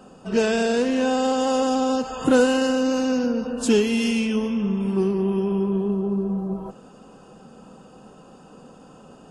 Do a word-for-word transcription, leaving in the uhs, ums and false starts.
യാത്ര ചെയ്യുന്നു.